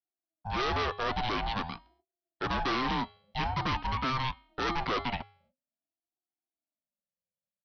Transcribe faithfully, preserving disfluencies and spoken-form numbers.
ഞാന് ആദ്യം ലൈനിൽ എന്നിട്ട് അയാള് എന്റെ ബൈക്കിന്റെ ടയറിൽ ആദ്യം കാത്തിരിക്കും.